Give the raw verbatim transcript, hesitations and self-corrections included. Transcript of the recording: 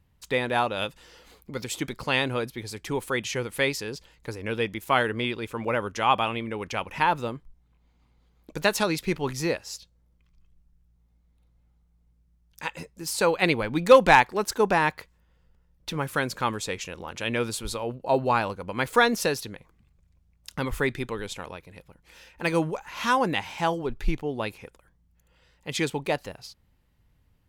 stand out of with their stupid clan hoods because they're too afraid to show their faces because they know they'd be fired immediately from whatever job. I don't even know what job would have them. But that's how these people exist. So anyway, we go back. Let's go back to my friend's conversation at lunch. I know this was a, a while ago, but my friend says to me, I'm afraid people are going to start liking Hitler. And I go, how in the hell would people like Hitler? And she goes, well, get this.